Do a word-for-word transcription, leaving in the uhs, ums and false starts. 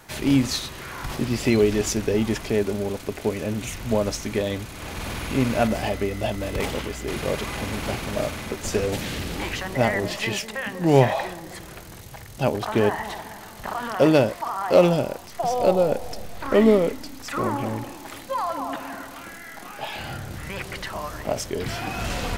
He's... Did you see what he just did there? He just cleared them all off the point and just won us the game. In, and that heavy and that medic, obviously, as well, just coming back him up. But still, that was just... Whoa, that was good. Alert! Alert! Alert! Alert! It's going home. That's good.